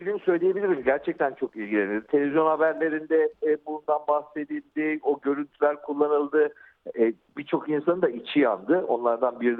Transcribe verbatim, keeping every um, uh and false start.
Bugün söyleyebiliriz, gerçekten çok ilgilenildi. Televizyon haberlerinde e, bundan bahsedildi, o görüntüler kullanıldı. E, Birçok insanın da içi yandı. Onlardan biri